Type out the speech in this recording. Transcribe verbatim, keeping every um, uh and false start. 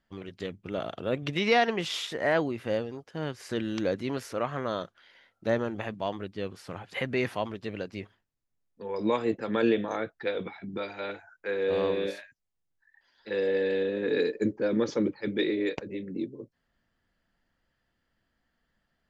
عمرو دياب، لا لا الجديد يعني مش قوي فاهم انت، بس القديم الصراحة انا دايما بحب عمرو دياب الصراحة. بتحب ايه في عمرو دياب القديم؟ والله تملي معاك بحبها. اه آه. بس آه انت مثلا بتحب ايه قديم ليه برضه؟